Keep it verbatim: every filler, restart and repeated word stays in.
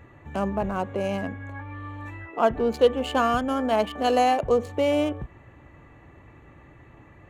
हम बनाते हैं। और दूसरे जो शान और नेशनल है उस पे